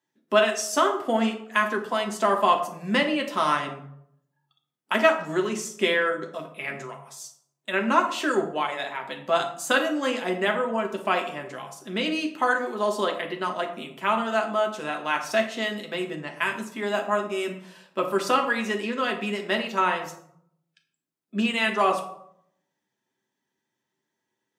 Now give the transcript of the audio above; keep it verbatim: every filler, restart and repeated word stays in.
But at some point, after playing Star Fox many a time, I got really scared of Andross. And I'm not sure why that happened, but suddenly I never wanted to fight Andross. And maybe part of it was also like I did not like the encounter that much, or that last section. It may have been the atmosphere of that part of the game. But for some reason, even though I beat it many times, me and Andross